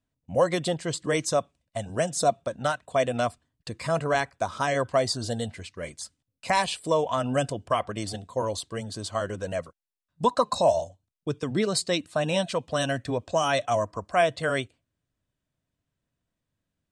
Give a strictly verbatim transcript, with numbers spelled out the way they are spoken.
Mortgage interest rates up and rents up, but not quite enough to counteract the higher prices and interest rates. Cash flow on rental properties in Coral Springs is harder than ever. Book a call with the Real Estate Financial Planner to apply our proprietary